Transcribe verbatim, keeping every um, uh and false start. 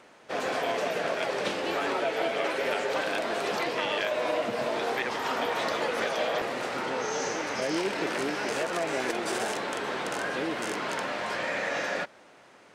Aí,